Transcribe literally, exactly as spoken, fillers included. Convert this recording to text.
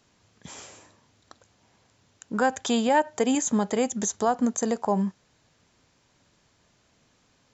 гадкий я три смотреть бесплатно целиком